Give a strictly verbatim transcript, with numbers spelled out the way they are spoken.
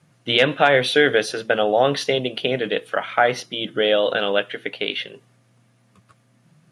The Empire Service has been a long-standing candidate for high-speed rail and electrification.